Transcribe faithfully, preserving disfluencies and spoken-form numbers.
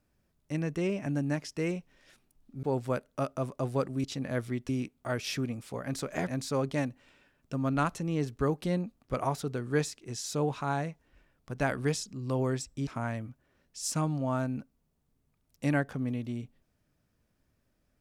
in a day, and the next day of what of, of what we each and every day are shooting for. And so and so again, the monotony is broken, but also the risk is so high, but that risk lowers each time someone in our community